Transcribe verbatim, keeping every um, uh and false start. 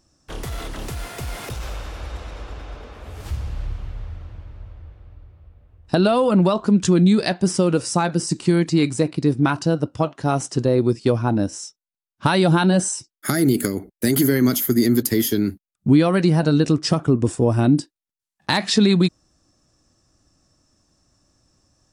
Hello and welcome to a new episode of Cybersecurity Executive Matter, the podcast today with Johannes. Hi, Johannes. Hi, Nico. Thank you very much for the invitation. We already had a little chuckle beforehand. Actually, we